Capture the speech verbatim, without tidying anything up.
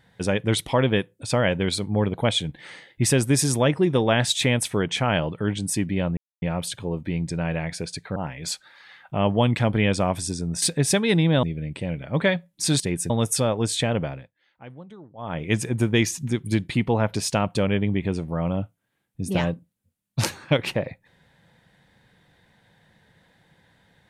As I, there's part of it. Sorry, there's more to the question. He says, this is likely the last chance for a child. Urgency beyond the, the obstacle of being denied access to current. Uh, one company has offices in the. Send me an email even in Canada. Okay, so states. Let's uh, let's chat about it. I wonder why. Is did they did people have to stop donating because of Rona? Is yeah. that okay?